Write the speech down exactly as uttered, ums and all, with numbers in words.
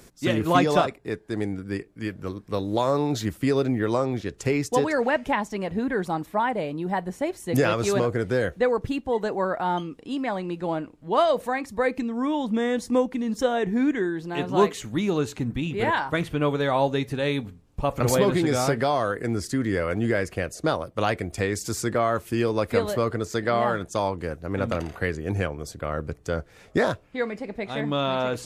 So yeah, you feel lights like up. It, I mean, the, the, the, the lungs, you feel it in your lungs, you taste well, it. Well, we were webcasting at Hooters on Friday, and you had the Safe Stick. Yeah, with I was you, smoking it there. There were people that were um, emailing me going, whoa, Frank's breaking the rules, man, smoking inside Hooters. And I it was looks like, real as can be, but yeah. Frank's been over there all day today puffing I'm away smoking a cigar. a cigar in the studio, and you guys can't smell it, but I can taste a cigar, feel like feel I'm it. smoking a cigar, yeah. and it's all good. I mean, not that I'm crazy inhaling the cigar, but uh, yeah. Here, let me take a picture. I'm uh,